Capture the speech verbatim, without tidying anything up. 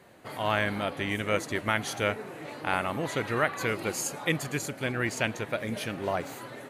I'm at the University of Manchester, and I'm also director of this Interdisciplinary Centre for Ancient Life.